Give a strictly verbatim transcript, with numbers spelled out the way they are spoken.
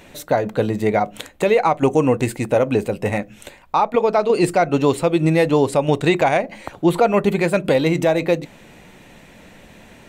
Subscribe कर लीजिएगा। चलिए आप लोग को नोटिस की तरफ ले चलते हैं। आप लोग बता दूं, इसका जो सब इंजीनियर जो समूह थ्री का है उसका नोटिफिकेशन पहले ही जारी कर